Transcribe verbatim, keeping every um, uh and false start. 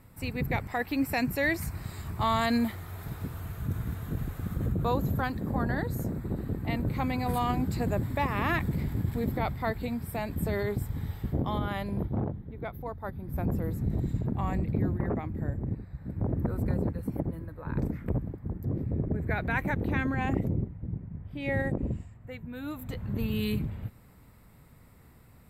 See, we've got parking sensors on both front corners, and coming along to the back, we've got parking sensors on, you've got four parking sensors on your rear bumper. Those guys are just hidden in the black. We've got backup camera here. They've moved the